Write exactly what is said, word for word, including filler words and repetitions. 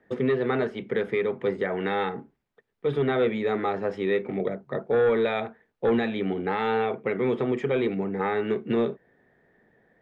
Los fines de semana sí prefiero pues ya una, pues una bebida más así de como la Coca-Cola o una limonada. Por ejemplo, me gusta mucho la limonada. No, no,